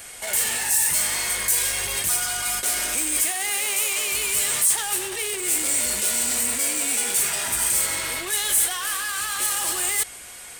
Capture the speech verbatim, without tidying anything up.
He gave to me without